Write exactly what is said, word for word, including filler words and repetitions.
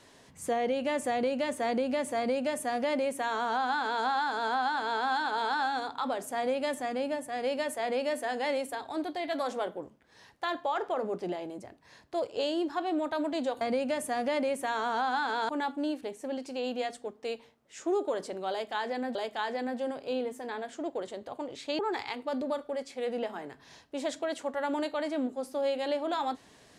సరిగ సరిగ సరిగ సరిగ సగరి సా আবার সারিগা সারিগা সারিগা সারিগা সাগারি সা অন্তত এটা দশ বার করুন তারপর পরবর্তী লাইনে যান তো এইভাবে মোটামুটি সারিগা সাগারি সা এখন আপনি ফ্লেক্সিবিলিটির এই রিয়াজ করতে শুরু করেছেন গলায় কাজ আনার গলায় কাজ আনার জন্য এই লেসন আনা শুরু করেছেন তখন সেইগুলো না একবার দুবার করে ছেড়ে দিলে হয় না বিশেষ করে ছোটরা মনে করে যে মুখস্থ হয়ে গেলে হলো আমার